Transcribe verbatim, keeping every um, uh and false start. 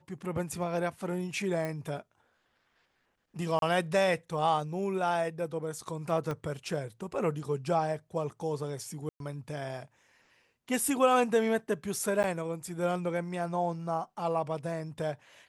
più propensi magari a fare un incidente. Dico, non è detto, ah, nulla è dato per scontato e per certo, però dico già è qualcosa che sicuramente, che sicuramente mi mette più sereno, considerando che mia nonna ha la patente